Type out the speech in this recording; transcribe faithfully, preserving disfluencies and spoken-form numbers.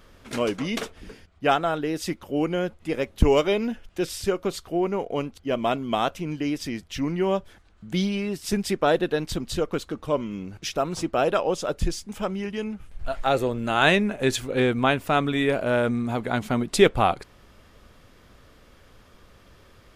Neuwied. Jana Lesi-Krone, Direktorin des Zirkus Krone, und ihr Mann Martin Lesi Junior Wie sind Sie beide denn zum Zirkus gekommen? Stammen Sie beide aus Artistenfamilien? Also nein, ich, äh, meine Familie ähm, hat angefangen mit Tierpark.